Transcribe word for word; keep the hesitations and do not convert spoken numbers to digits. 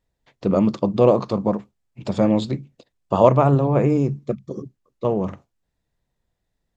تبقى متقدره اكتر بره. انت فاهم قصدي؟ فحوار بقى اللي هو ايه، انت بتقعد تطور.